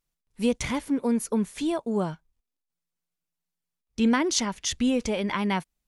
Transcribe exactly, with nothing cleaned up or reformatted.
Wir treffen uns um vier Uhr. Die Mannschaft spielte in einer